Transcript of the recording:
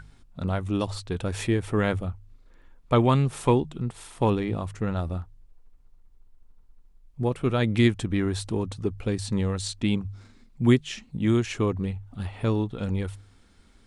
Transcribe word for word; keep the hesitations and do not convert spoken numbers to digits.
and I've lost it, I fear, forever, by one fault and folly after another. What would I give to be restored to the place in your esteem, which, you assured me, I held only a